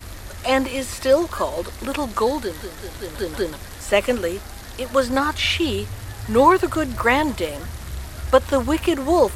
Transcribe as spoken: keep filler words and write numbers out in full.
and is still called Little Golden. Secondly, it was not she, nor the good Grand Dame, but the wicked wolf